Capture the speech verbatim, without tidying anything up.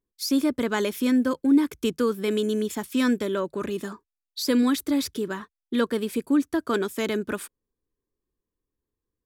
Sigue prevaleciendo una actitud de minimización de lo ocurrido. Se muestra esquiva, lo que dificulta conocer en profundidad.